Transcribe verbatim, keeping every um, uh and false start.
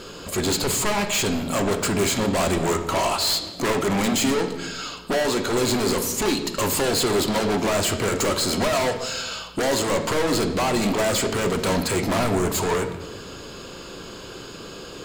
for just a fraction of what traditional bodywork costs. Broken windshield? Walser Collision is a fleet of full-service mobile glass repair trucks as well. Walser are pros at body and glass repair, but don't take my word for it.